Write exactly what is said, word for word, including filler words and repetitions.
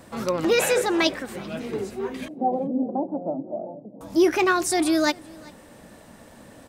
I'm going this on. is a microphone. Well, what do you need the microphone for? You can also do like